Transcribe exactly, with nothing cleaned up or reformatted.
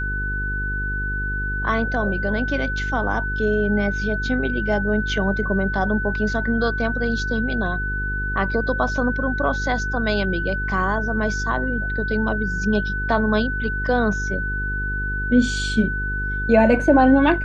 Ah, então, amiga, eu nem queria te falar, porque, né, você já tinha me ligado anteontem, comentado um pouquinho, só que não deu tempo da gente terminar. Aqui eu tô passando por um processo também, amiga. É casa, mas sabe que eu tenho uma vizinha aqui que tá numa implicância? Vixe. E olha que você mora numa